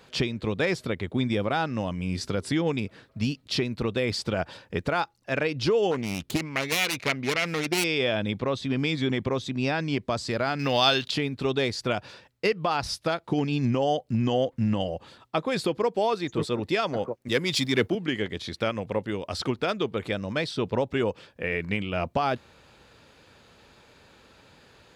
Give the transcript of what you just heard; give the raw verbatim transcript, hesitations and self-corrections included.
centrodestra, che quindi avranno amministrazioni di centrodestra, e tra regioni che magari cambieranno idea nei prossimi mesi o nei prossimi anni e passeranno al centrodestra. E basta con i no, no, no. A questo proposito salutiamo gli amici di Repubblica che ci stanno proprio ascoltando, perché hanno messo proprio eh, nella pagina